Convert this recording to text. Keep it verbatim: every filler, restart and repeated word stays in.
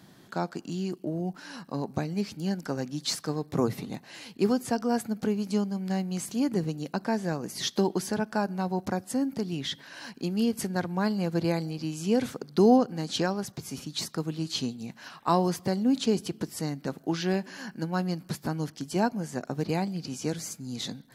как и у больных неонкологического профиля. И вот согласно проведенным нами исследованиям оказалось, что у сорока одного процента лишь имеется нормальный авариальный резерв до начала специфического лечения, а у остальной части пациентов уже на момент постановки диагноза авариальный резерв снижен.